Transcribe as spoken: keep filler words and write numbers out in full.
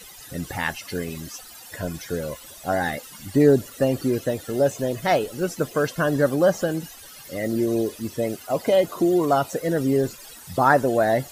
and patch dreams come true. Alright, dude, thank you. Thanks for listening. Hey, if this is the first time you've ever listened, and you, you think, okay, cool, lots of interviews. By the way,